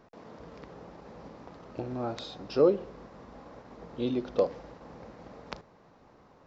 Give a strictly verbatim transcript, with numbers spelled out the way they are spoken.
У нас Джой или кто?